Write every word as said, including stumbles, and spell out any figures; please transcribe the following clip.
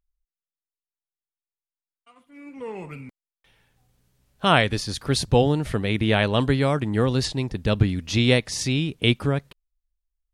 Hi, this is Chris Boland from A D I Lumberyard, and you're listening to W G X C Acra.